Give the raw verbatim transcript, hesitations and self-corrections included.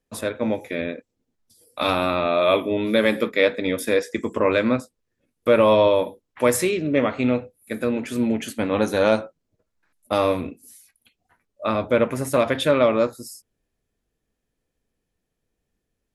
hacer como que a algún evento que haya tenido ese, ese tipo de problemas. Pero pues sí, me imagino que entran muchos, muchos menores de edad. Am, ah, pero pues hasta la fecha, la verdad, pues